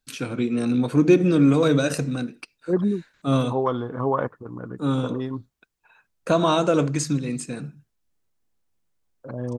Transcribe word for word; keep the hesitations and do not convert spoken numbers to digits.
شهرين يعني المفروض ابنه اللي هو يبقى اخد ملك. ابنه اه. هو اللي هو اخر الملك. اه. تمام. كم عضلة في جسم الإنسان؟